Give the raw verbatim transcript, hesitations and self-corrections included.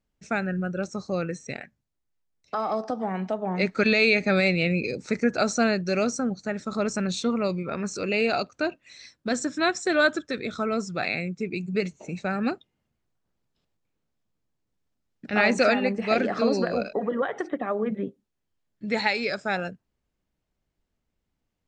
عن المدرسة خالص يعني. اه اه طبعا طبعا. الكلية كمان يعني فكرة أصلا الدراسة مختلفة خالص عن الشغل، وبيبقى مسؤولية أكتر، بس في نفس الوقت بتبقي خلاص بقى يعني بتبقي كبرتي فاهمة. أنا اه عايزة فعلا أقولك دي حقيقة، خلاص برضو. بقى وب- وبالوقت بتتعودي. دي حقيقة فعلا.